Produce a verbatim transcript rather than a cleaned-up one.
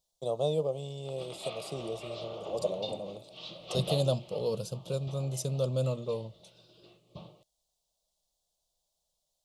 Término medio para mí es genocidio, así, no, bota la boca, no me parece. Sabes que a mí tampoco, pero siempre andan diciendo al menos los